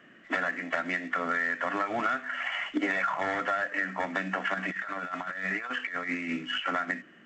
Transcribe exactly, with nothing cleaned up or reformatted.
del Ayuntamiento de Torrelaguna y dejó el convento franciscano de la Madre de Dios, que hoy solamente